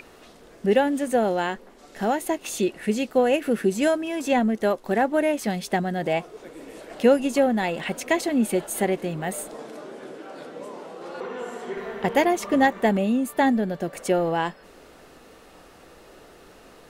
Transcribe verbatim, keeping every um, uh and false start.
ブロンズ像は川崎市藤子 F 不二雄ミュージアムとコラボレーションしたもので、競技場内はちかしょに設置されています。新しくなったメインスタンドの特徴は、